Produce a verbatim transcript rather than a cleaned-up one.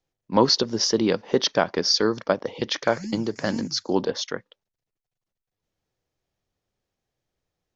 Most of the City of Hitchcock is served by the Hitchcock Independent School District.